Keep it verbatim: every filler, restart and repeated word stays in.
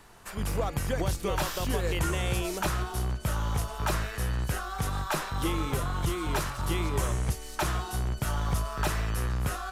We drop gangsta. What's my motherfucking shit. Name? Yeah, yeah, yeah.